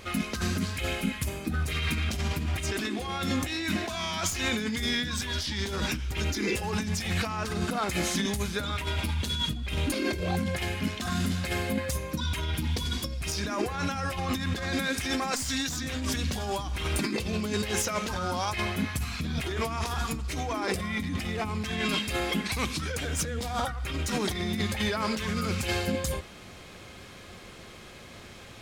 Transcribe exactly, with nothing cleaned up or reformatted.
Say the one big boss in the music chair, with the political confusion. See the one around the bend, him a ceasing for power, who may less a power. They know what happened to Idi Amin. They say what happened to Idi Amin.